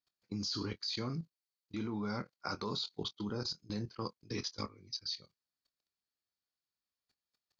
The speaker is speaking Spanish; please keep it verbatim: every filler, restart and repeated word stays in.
La insurrección dio lugar a dos posturas dentro de esta organización.